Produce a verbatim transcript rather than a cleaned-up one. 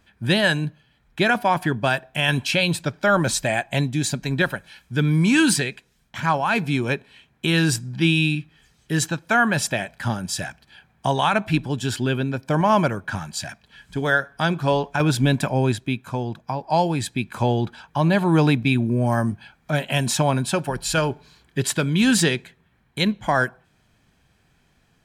Then get up off your butt and change the thermostat and do something different. The music, how I view it, is the is the thermostat concept. A lot of people just live in the thermometer concept, to where I'm cold. I was meant to always be cold. I'll always be cold. I'll never really be warm, uh, and so on and so forth. So it's the music in part